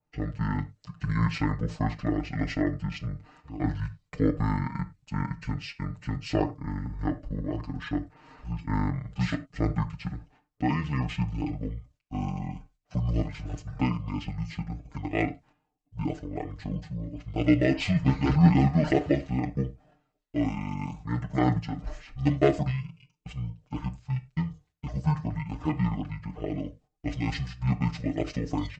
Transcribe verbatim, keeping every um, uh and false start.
som det, det giver eksempel på first class, eller så om det er sådan, at de dropper et, et, kendt, en kendt sang øh, her på markedet, så øh, det er så, så er han dygtig til det. Der er en ting, jeg vil sige på det her album, øh, for nu har vi sådan haft en dag med at lytte til det generelt. Vi har haft nogle lange togture og sådan, der har været meget tid, men jeg har lyttet ret meget til det album, og øh, men det plejer vi til. Men bare fordi, sådan, jeg kan virkelig, jeg kunne virkelig godt lide, jeg kan virkelig godt lide det, har lavet. Og sådan, jeg synes, vi har begge to været ret store fans